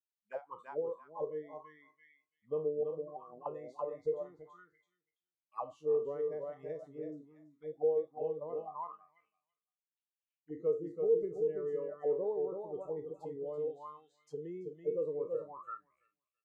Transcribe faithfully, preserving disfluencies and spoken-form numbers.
that much more of a number one, one A starting pitcher, I'm sure Brian Cashman has to really think more and harder. Because this bullpen scenario, although it worked for the twenty fifteen Royals, to me, it doesn't work for them.